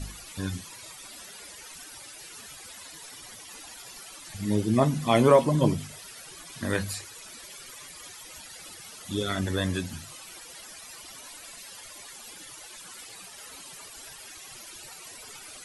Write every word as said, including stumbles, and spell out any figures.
Evet. O zaman Aynur ablam olur. Evet. Yani bence de.